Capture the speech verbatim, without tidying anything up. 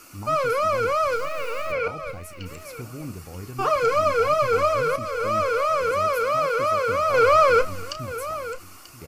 Manches Mal der Baupreisindex für Wohngebäude macht einen weiteren großen Sprung, der selbst hartgesottene Bauarbeiter in die Knie zwang.